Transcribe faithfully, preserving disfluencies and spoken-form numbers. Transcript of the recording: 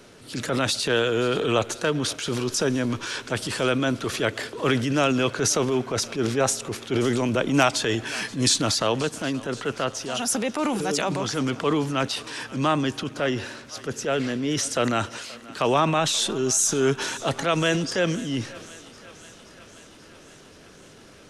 Kilkanaście lat temu z przywróceniem takich elementów jak oryginalny okresowy układ pierwiastków, który wygląda inaczej niż nasza obecna interpretacja. Można sobie porównać obok. Możemy porównać. Mamy tutaj specjalne miejsca na kałamarz z atramentem i